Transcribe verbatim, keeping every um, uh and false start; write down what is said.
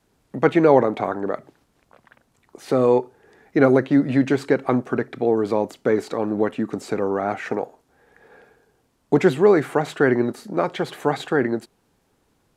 but you know what I'm talking about. So, you know, like you, you just get unpredictable results based on what you consider rational, which is really frustrating. And it's not just frustrating, it's